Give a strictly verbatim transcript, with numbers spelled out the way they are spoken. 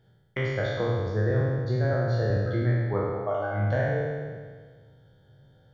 Estas Cortes de León llegaron a ser el primer cuerpo parlamentario